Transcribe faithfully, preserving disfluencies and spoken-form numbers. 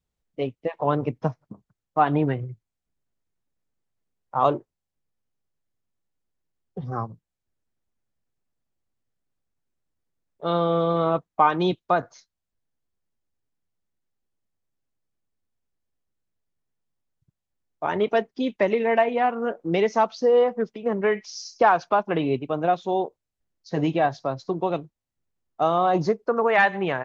देखते हैं कौन कितना पानी में है। और हाँ। अ, पानीपत। पानीपत की पहली लड़ाई यार, मेरे हिसाब से फिफ्टीन हंड्रेड के आसपास लड़ी गई थी, पंद्रह सौ सदी के आसपास। तुमको एग्जैक्ट तो मेरे को याद नहीं